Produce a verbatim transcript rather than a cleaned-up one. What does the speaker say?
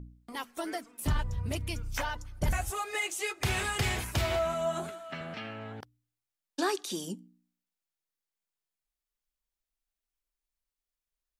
Now from the top, make it drop. That's, That's what makes you beautiful. Likey.